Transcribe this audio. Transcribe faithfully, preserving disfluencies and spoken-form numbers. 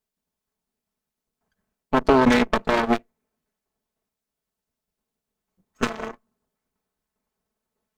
तो नहीं पता अभी।